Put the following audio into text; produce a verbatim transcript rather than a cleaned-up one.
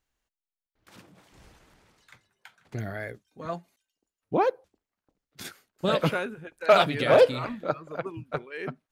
All right. Well. What? Well, I tried to hit that. I was a little delayed.